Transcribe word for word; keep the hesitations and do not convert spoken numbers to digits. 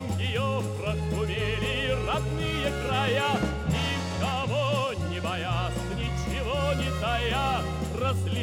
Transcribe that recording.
Ее прохумели родные края, никого не боясь, ничего не тая, разливая